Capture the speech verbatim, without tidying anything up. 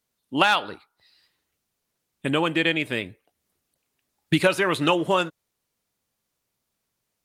loudly. And no one did anything because there was no one